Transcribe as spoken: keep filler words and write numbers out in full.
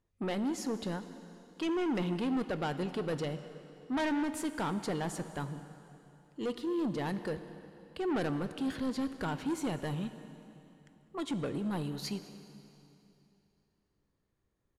میں نے سوچا کہ میں مہنگے متبادل کے بجائے مرمت سے کام چلا سکتا ہوں، لیکن یہ جان کر کہ مرمت کے اخراجات کافی زیادہ ہیں مجھے بڑی مایوسی تھی۔